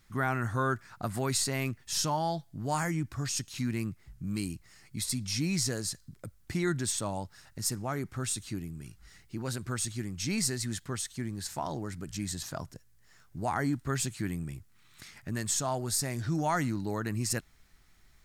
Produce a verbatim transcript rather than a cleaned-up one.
ground and heard a voice saying, Saul, why are you persecuting me? You see, Jesus appeared to Saul and said, why are you persecuting me? He wasn't persecuting Jesus, he was persecuting his followers, but Jesus felt it. Why are you persecuting me? And then Saul was saying, who are you, Lord? And he said,